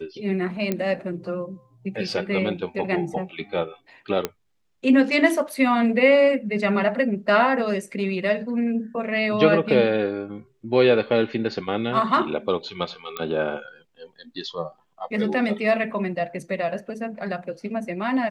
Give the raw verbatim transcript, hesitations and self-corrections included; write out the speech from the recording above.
y una agenda de pronto difícil de, Exactamente, un de poco organizar. complicado, claro. ¿Y no tienes opción de, de llamar a preguntar o de escribir algún correo Yo a creo alguien? que voy a dejar el fin de semana y Ajá, la próxima semana ya em- empiezo a, a eso también preguntar. te iba a recomendar que esperaras pues a, a la próxima semana,